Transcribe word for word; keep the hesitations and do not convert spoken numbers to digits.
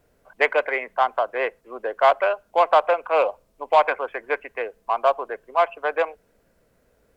de către instanța de judecată, constatăm că nu poate să-și exercite mandatul de primar și vedem